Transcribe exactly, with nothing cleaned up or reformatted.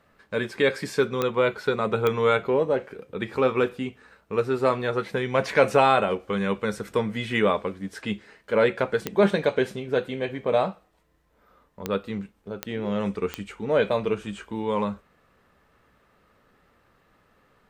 Já vždycky, jak si sednu nebo jak se nadhrnu, jako, tak rychle vletí, leze za mě a začne mi mačkat záda úplně, úplně se v tom vyžívá, pak vždycky krají kapesník. Ukáž ten kapesník zatím, jak vypadá? No zatím, zatím no jenom trošičku, no je tam trošičku, ale...